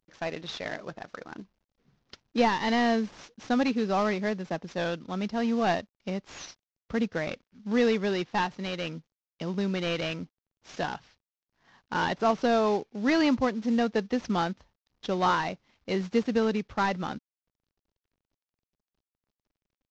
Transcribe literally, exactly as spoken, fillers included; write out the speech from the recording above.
excited to share it with everyone. Yeah, and as somebody who's already heard this episode, let me tell you what, it's pretty great. Really, really fascinating, illuminating stuff. Uh, it's also really important to note that this month, July, is Disability Pride Month.